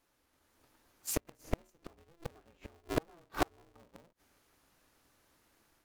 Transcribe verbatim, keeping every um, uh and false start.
Ces espèces sont endémiques de la région Maranhão-Angola.